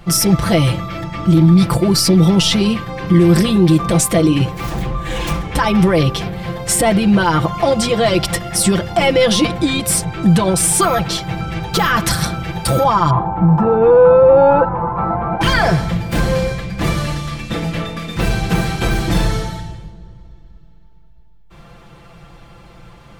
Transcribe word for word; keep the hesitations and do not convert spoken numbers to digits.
sont prêts, les micros sont branchés, le ring est installé. Time Break, ça démarre en direct sur M R G Hits dans cinq, quatre, trois, deux, un.